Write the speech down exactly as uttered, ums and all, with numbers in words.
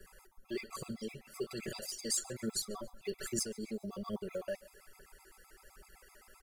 Les premiers photographiaient soigneusement les prisonniers au moment de leur arrêt.